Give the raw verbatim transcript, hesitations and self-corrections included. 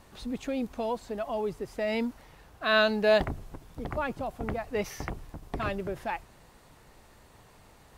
between posts are not always the same, and uh, you quite often get this kind of effect.